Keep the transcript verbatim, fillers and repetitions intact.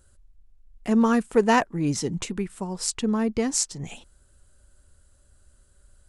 Am I for that reason to be false to my destiny?